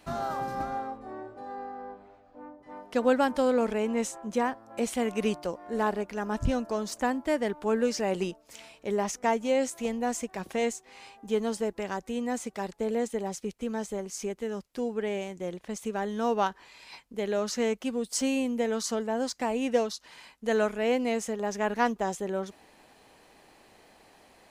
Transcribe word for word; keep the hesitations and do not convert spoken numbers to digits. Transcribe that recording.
Que vuelvan todos los rehenes ya es el grito, la reclamación constante del pueblo israelí. En las calles, tiendas y cafés llenos de pegatinas y carteles de las víctimas del siete de octubre, del Festival Nova, de los eh, kibutzim, de los soldados caídos, de los rehenes en las gargantas de los